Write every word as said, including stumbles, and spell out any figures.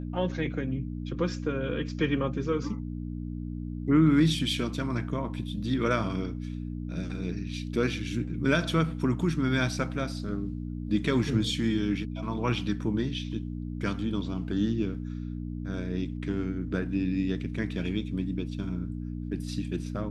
entre inconnus. Je sais pas si tu as expérimenté ça aussi. Oui, oui, oui, je suis entièrement d'accord. Et puis tu te dis, voilà, euh, euh, je, toi, je, je, là, tu vois, pour le coup, je me mets à sa place. Euh, des cas où je me suis, j'étais à un endroit, j'étais paumé, j'étais perdu dans un pays, euh, et que bah, il y a quelqu'un qui est arrivé qui m'a dit, bah tiens, faites ci, faites ça.